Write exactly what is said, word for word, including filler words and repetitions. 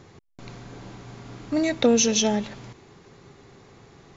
Мне тоже жаль.